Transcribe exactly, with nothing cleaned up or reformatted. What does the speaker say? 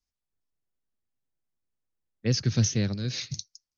Mais est-ce que face à R neuf,